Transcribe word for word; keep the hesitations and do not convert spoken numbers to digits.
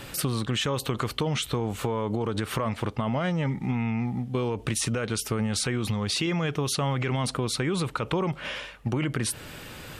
заключалась только в том, что в городе Франкфурт на Майне было председательствование союзного сейма этого самого Германского союза, в котором были представлены